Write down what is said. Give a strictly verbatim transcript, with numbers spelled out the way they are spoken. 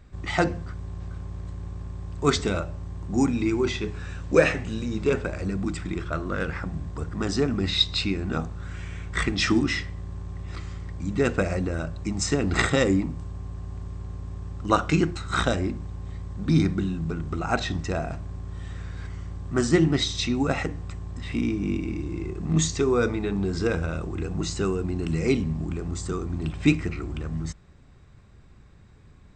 الحق. واش تا قول لي واش واحد اللي يدافع على بوتفليقه الله يرحم باك مازال ما شفتي انا خنشوش يدافع على انسان خاين لقيط خاين بيه بالعرش نتاعه، مازال ما شفتي واحد في مستوى من النزاهه ولا مستوى من العلم ولا مستوى من الفكر ولا مستوى